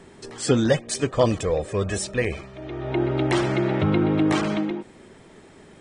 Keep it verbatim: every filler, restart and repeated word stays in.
Select the contour for display.